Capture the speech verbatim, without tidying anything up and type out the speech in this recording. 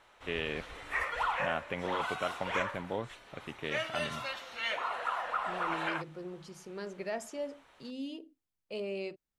Eh, nada, tengo total confianza en vos, así que ánimo. Bueno, Miguel, pues muchísimas gracias y eh,